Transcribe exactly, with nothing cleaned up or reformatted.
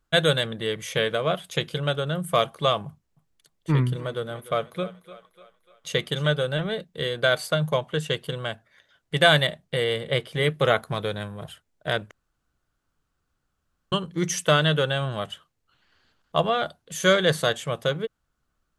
Çekilme dönemi diye bir şey de var. Çekilme dönemi farklı ama. Hmm. Çekilme dönemi farklı. Çekilme dönemi e, dersten komple çekilme. Bir de hani e, ekleyip bırakma dönemi var. Yani bunun üç tane dönemi var. Ama şöyle saçma tabii.